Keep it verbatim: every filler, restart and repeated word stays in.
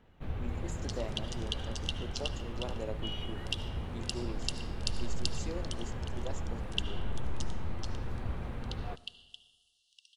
In questo tema rientra tutto ciò che riguarda la cultura, il turismo, l'istruzione e le attività sportive.